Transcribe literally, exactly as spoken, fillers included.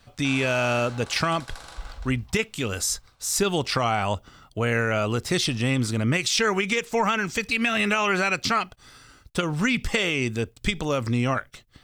The uh, the Trump ridiculous civil trial where uh, Letitia James is going to make sure we get four hundred fifty million dollars out of Trump to repay the people of New York.